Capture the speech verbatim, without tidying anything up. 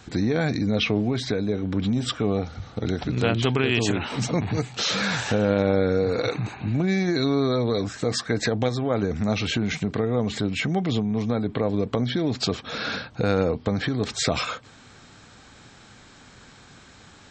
Это я и нашего гостя Олега Будницкого. Олег да, добрый вечер. Мы, так сказать, обозвали нашу сегодняшнюю программу следующим образом. Нужна ли правда о панфиловцев, панфиловцах?